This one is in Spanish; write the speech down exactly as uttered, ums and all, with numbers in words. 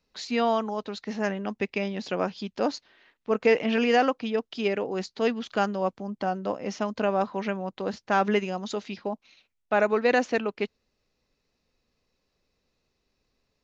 u otros que salen, ¿no? Pequeños trabajitos, porque en realidad lo que yo quiero o estoy buscando o apuntando es a un trabajo remoto estable, digamos, o fijo, para volver a hacer lo que